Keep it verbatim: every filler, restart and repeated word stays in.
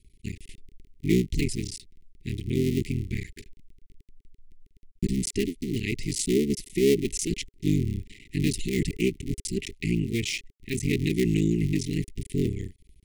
life, new places, and no looking back. But instead of the light, his soul was filled with such gloom, and his heart ached with such anguish as he had never known in his life before.